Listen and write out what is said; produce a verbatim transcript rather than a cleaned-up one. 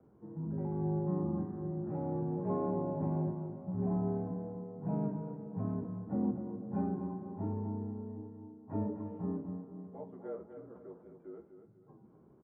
Also got a tuner built into it.